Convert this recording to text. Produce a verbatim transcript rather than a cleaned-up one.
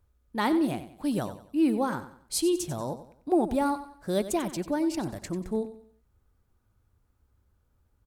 难免会有欲望、需求、目标和价值观上的冲突。